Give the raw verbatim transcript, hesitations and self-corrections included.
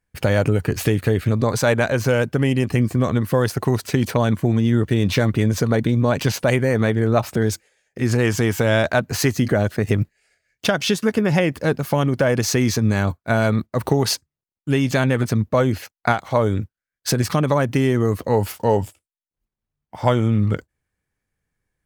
if they had a look at Steve Cooper. And I'm not saying that as a demeaning thing to Nottingham Forest, of course, two-time former European champions, so maybe he might just stay there. Maybe the lustre is is is, is uh, at the City ground for him. Chaps, just looking ahead at the final day of the season now, um, of course, Leeds and Everton both at home. So this kind of idea of of of home